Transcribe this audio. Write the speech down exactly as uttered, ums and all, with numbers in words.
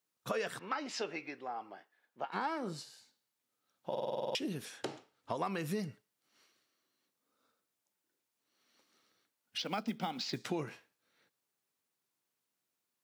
koyach meisav higid lama. Va'az, ho shiv, holam evin. שמעתי פעם סיפור